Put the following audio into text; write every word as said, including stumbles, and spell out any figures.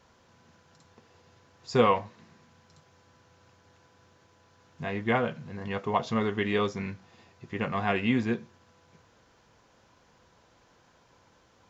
So now you've got it, and then you have to watch some other videos, and if you don't know how to use it,